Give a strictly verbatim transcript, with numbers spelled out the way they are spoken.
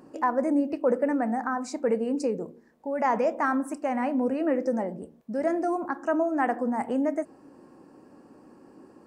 അവധി നീട്ടിക്കൊടുക്കണമെന്ന് ആവശ്യപ്പെടുകയും ചെയ്തു. കൂടാതെ താമസിക്കാനായി മുറിയും എടുത്തു നൽകി. ദുരന്തവും അക്രമവും നടക്കുന്ന ഇന്നത്തെ